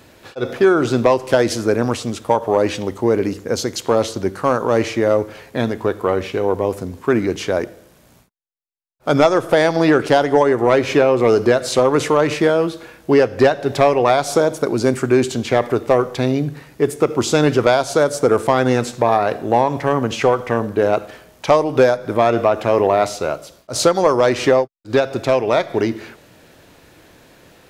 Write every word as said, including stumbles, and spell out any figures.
It appears in both cases that Emerson's corporation liquidity, as expressed to the current ratio and the quick ratio, are both in pretty good shape. Another family or category of ratios are the debt service ratios. We have debt to total assets that was introduced in Chapter thirteen. It's the percentage of assets that are financed by long-term and short-term debt, total debt divided by total assets. A similar ratio, debt to total equity.